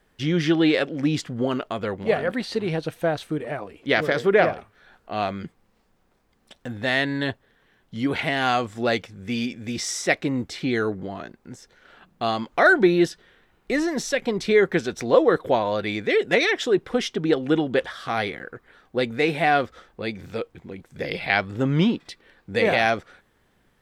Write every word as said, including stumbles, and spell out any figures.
usually at least one other one. Yeah, every city has a fast food alley. Yeah, fast food alley. Yeah. Um, and then you have like the the second tier ones. Um, Arby's isn't second tier because it's lower quality. They they actually push to be a little bit higher. Like they have like the like they have the meat. They yeah. have